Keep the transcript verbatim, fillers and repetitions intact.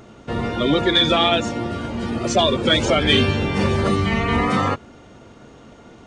The look in his eyes, that's all the thanks I need.